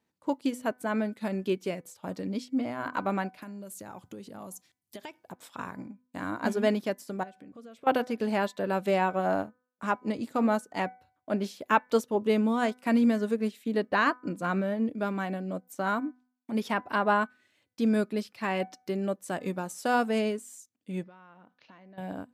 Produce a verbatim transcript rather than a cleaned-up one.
Cookies hat sammeln können, geht ja jetzt heute nicht mehr, aber man kann das ja auch durchaus direkt abfragen. Ja? Also mhm. wenn ich jetzt zum Beispiel ein großer Sportartikelhersteller wäre, habe eine E-Commerce-App und ich habe das Problem, oh, ich kann nicht mehr so wirklich viele Daten sammeln über meine Nutzer und ich habe aber die Möglichkeit, den Nutzer über Surveys, über kleine